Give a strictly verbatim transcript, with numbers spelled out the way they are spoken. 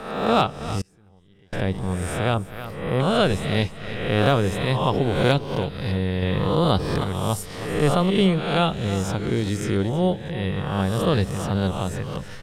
は、質問に行きたいと思うんですが、えー、まずはですね、えー、ダウですね、まあ、ほぼフラット、えー、となっております。で、サンドピンが、えー、昨日よりも、えー、マイナスの れいてんさんななパーセント。